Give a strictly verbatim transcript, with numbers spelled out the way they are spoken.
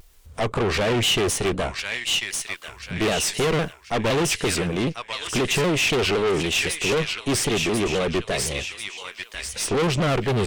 Окружающая среда. Биосфера – оболочка Земли, включающая живое вещество и среду его обитания. Сложно организованная